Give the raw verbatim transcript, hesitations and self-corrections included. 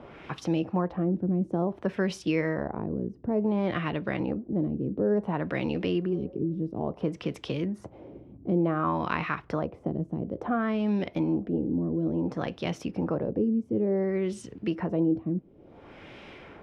have to make more time for myself. The first year I was pregnant, I had a brand new, then I gave birth, had a brand new baby. Like, it was just all kids, kids, kids. And now I have to like set aside the time and be more willing to like, yes, you can go to a babysitter's because I need time.